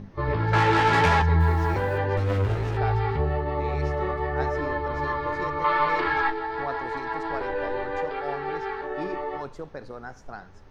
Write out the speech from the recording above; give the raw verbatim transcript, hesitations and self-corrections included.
personas trans.